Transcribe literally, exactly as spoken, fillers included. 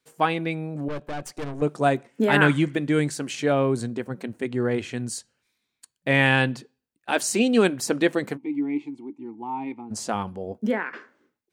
finding what that's going to look like. Yeah. I know you've been doing some shows in different configurations, and I've seen you in some different configurations with your live ensemble. Yeah.